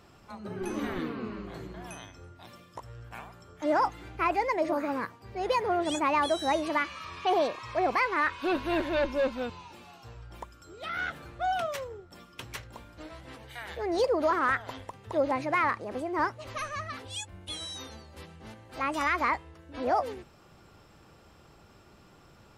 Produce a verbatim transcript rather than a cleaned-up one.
哎呦，他还真的没说错呢，随便投入什么材料都可以是吧？嘿嘿，我有办法了。用泥土多好啊，就算失败了也不心疼。拉下拉杆，哎呦！